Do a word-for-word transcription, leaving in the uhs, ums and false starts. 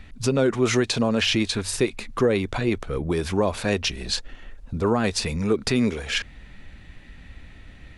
The note was written on a sheet of thick grey paper with rough edges. The writing looked English.